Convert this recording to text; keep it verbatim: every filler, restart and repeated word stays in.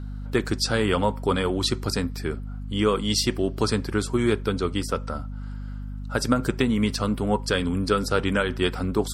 그때 그 차의 영업권의 오십 퍼센트, 이어 이십오 퍼센트를 소유했던 적이 있었다. 하지만 그땐 이미 전 동업자인 운전사 리날디의 단독